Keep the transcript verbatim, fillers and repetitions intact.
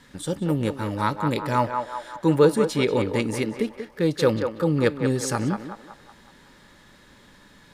sản xuất nông nghiệp hàng hóa công nghệ cao, cùng với duy trì ổn định diện tích cây trồng công nghiệp như sắn,